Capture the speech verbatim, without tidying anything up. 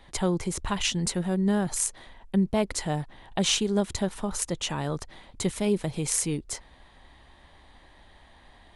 told his passion to her nurse, and begged her, as she loved her foster child, to favour his suit.